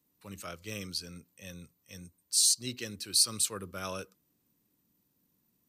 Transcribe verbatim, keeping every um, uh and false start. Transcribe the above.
twenty-five games and, and, and sneak into some sort of ballot